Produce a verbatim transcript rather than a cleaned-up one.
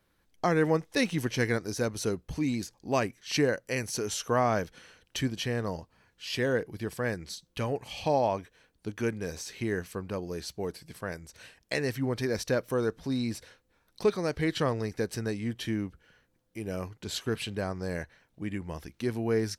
All right, everyone, thank you for checking out this episode. Please like, share, and subscribe to the channel. Share it with your friends. Don't hog the goodness here from Double A Sports with your friends. And if you want to take that step further, please click on that Patreon link that's in that YouTube, you know, description down there. We do monthly giveaways,